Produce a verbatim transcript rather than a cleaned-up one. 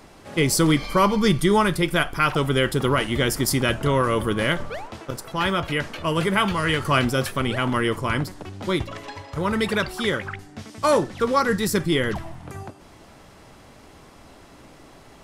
Okay, so we probably do want to take that path over there to the right. You guys can see that door over there. Let's climb up here. Oh, look at how Mario climbs. That's funny how Mario climbs. Wait, I want to make it up here. Oh, the water disappeared.